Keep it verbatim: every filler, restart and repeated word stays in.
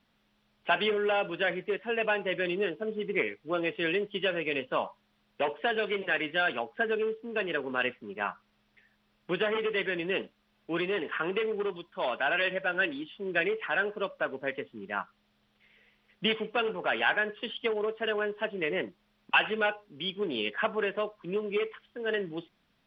자비훌라 무자히드 탈레반 대변인은 삼십일일 공항에서 열린 기자회견에서 역사적인 날이자 역사적인 순간이라고 말했습니다. 무자히드 대변인은 우리는 강대국으로부터 나라를 해방한 이 순간이 자랑스럽다고 밝혔습니다. 미 국방부가 야간 투시경으로 촬영한 사진에는 마지막 미군이 카불에서 군용기에 탑승하는 모습